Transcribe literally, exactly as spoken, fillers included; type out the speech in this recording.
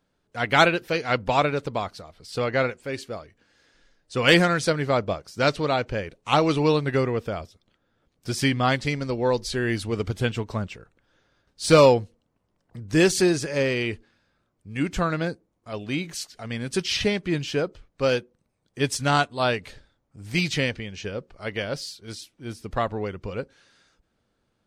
I got it at fa- I bought it at the box office, so I got it at face value. So eight hundred seventy-five bucks. That's what I paid. I was willing to go to a thousand to see my team in the World Series with a potential clincher. So this is a new tournament, a league. I mean, it's a championship, but it's not like the championship, I guess, is is the proper way to put it.